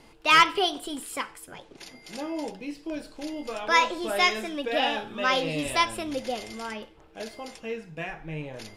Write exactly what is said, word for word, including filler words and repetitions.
Dad thinks he sucks right now. No, Beast Boy's cool, but I But he play sucks as in the Batman. game. Right? He sucks in the game, right? I just want to play as Batman.